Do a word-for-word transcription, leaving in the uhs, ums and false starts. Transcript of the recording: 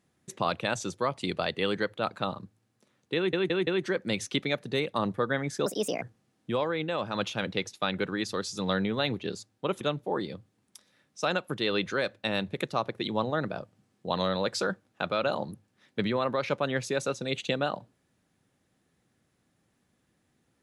This podcast is brought to you by Daily Drip dot com. Daily, Daily, Daily, Daily Drip makes keeping up to date on programming skills easier. You already know how much time it takes to find good resources and learn new languages. What if it's done for you? Sign up for Daily Drip and pick a topic that you want to learn about. Want to learn Elixir? How about Elm? Maybe you want to brush up on your C S S and H T M L.